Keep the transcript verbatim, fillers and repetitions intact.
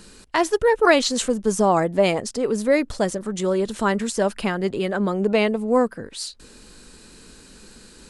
As the preparations for the bazaar advanced, it was very pleasant for Julia to find herself counted in among the band of workers.